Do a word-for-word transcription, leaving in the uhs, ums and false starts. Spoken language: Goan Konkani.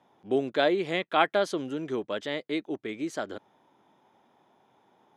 बुंकाई हें काटा समजून घेवपाचें एक उपेगी साधन.